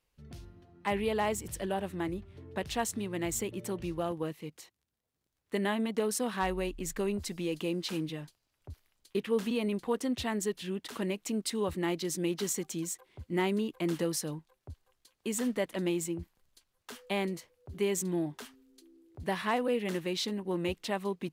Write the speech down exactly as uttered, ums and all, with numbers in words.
I realize it's a lot of money, but trust me when I say it'll be well worth it. The Naimedoso Highway is going to be a game changer. It will be an important transit route connecting two of Niger's major cities, Niamey and Dosso. Isn't that amazing? And there's more. The highway renovation will make travel between